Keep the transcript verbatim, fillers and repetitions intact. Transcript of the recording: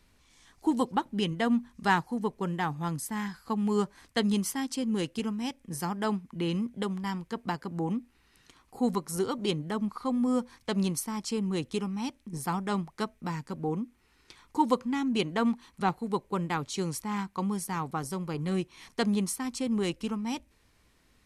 Khu vực Bắc Biển Đông và khu vực quần đảo Hoàng Sa không mưa, tầm nhìn xa trên mười ki lô mét, gió đông đến đông nam cấp ba, cấp bốn. Khu vực giữa Biển Đông không mưa, tầm nhìn xa trên mười ki lô mét, gió đông cấp ba, cấp bốn. Khu vực Nam Biển Đông và khu vực quần đảo Trường Sa có mưa rào và dông vài nơi, tầm nhìn xa trên mười ki lô mét.